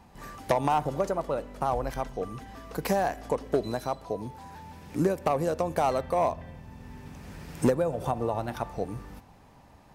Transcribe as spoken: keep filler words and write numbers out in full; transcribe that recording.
ต่อมาผมก็จะมาเปิดเตานะครับผมก็แค่กดปุ่มนะครับผมเลือกเตาที่เราต้องการแล้วก็เลเวลของความร้อนนะครับผม